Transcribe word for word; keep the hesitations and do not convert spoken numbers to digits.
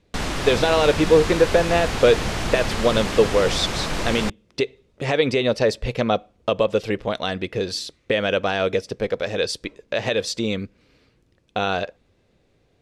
There's not a lot of people who can defend that, but that's one of the worst. I mean, d- having Daniel Theis pick him up above the three-point line because Bam Adebayo gets to pick up ahead of spe- ahead of steam, uh,